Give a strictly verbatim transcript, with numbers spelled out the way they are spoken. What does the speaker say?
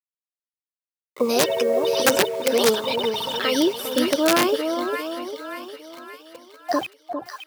Nick, he's green. Are you feeling alright? Uh,